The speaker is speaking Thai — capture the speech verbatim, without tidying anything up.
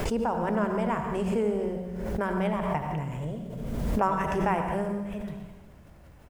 ที่บอกว่านอนไม่หลับนี่คือนอนไม่หลับแบบไหนลองอธิบายเพิ่มให้หน่อย